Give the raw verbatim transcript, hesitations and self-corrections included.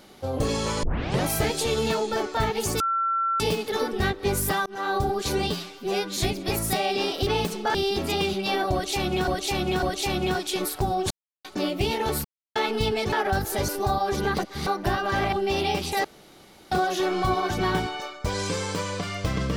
Я сочинил бы повести, трудно писал научный, ведь жить без цели и ведь идей мне очень-очень-очень-очень скучно. Ни вирус, ни ними бороться сложно, но говорю, умереть тоже можно.